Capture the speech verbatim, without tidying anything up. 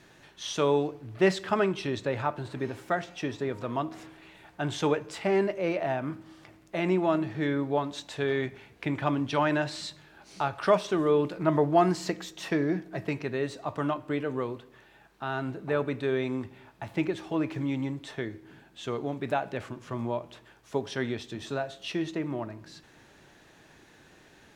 So this coming Tuesday happens to be the first Tuesday of the month. And so at ten a m, anyone who wants to can come and join us across the road, number one sixty-two, I think it is, Upper Knockbreda Road. And they'll be doing, I think it's Holy Communion too. So it won't be that different from what folks are used to. So that's Tuesday mornings.